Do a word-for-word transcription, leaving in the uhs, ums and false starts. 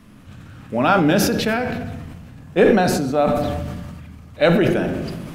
When I miss a check, it messes up everything.